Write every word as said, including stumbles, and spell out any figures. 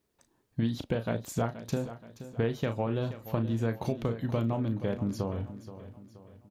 Wie ich bereits sagte, welche Rolle von dieser Gruppe übernommen werden soll.